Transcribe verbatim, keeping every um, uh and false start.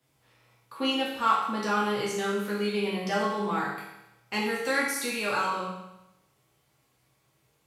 Queen of pop Madonna is known for leaving an indelible mark, and her third studio album,